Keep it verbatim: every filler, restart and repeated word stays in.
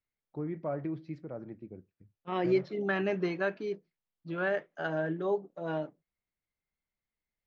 कोई भी पार्टी उस चीज पे राजनीति करती है हाँ, है ये ना। चीज मैंने देखा कि जो है अ, लोग अ,